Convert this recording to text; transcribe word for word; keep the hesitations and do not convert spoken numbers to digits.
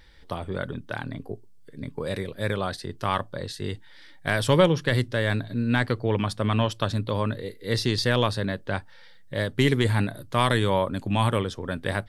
hyödyntää niin kuin, niin kuin eri, erilaisiin tarpeisiin. Sovelluskehittäjän näkökulmasta mä nostaisin tuohon esiin sellaisen, että pilvihän tarjoaa niin kuin mahdollisuuden tehdä